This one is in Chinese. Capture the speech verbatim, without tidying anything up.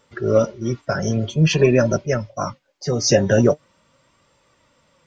格以反映军事力量的变化就显得有